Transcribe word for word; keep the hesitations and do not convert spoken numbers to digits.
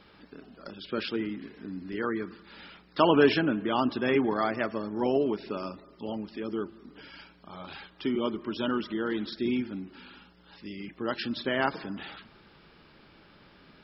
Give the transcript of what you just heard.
especially in the area of television and beyond today, where I have a role with, uh, along with the other uh, two other presenters, Gary and Steve, and the production staff. And